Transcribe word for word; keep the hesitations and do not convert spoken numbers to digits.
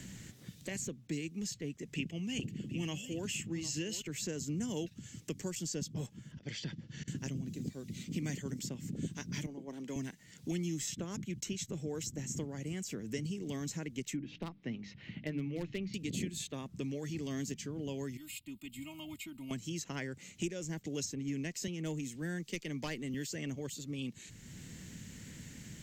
That's a big mistake that people make. When a horse resists or says no, the person says, oh, I better stop. I don't want to get him hurt. He might hurt himself. I, I don't know what I'm doing. When you stop, you teach the horse that's the right answer. Then he learns how to get you to stop things. And the more things he gets you to stop, the more he learns that you're lower, you're stupid, you don't know what you're doing, he's higher, he doesn't have to listen to you. Next thing you know, he's rearing, kicking, and biting, and you're saying the horse is mean.